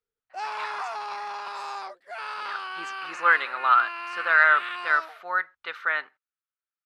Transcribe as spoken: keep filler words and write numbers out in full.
Oh, God! He's he's learning a lot. So there are there are four different